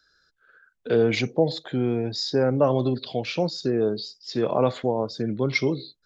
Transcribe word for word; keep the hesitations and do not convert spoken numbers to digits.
Euh, je pense que c'est un arme à double tranchant. C'est, c'est à la fois, c'est une bonne chose